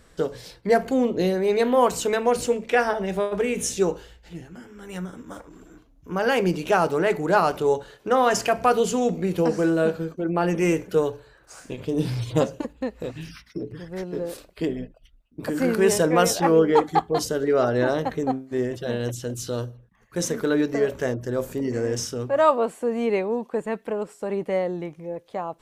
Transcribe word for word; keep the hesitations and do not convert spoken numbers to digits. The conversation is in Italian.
Mi ha, pun- eh, mi, mi ha morso, mi ha morso un cane, Fabrizio. E lui, mamma mia, mamma, ma l'hai medicato, l'hai curato? No, è scappato subito quel, quel maledetto. E che, Belle- che- Sì, que- sì, questo è il anche massimo che, che possa arrivare, eh? Quindi, cioè, nel senso, questa è quella più Però, divertente, le ho finite adesso. però posso dire comunque sempre lo storytelling, chiave.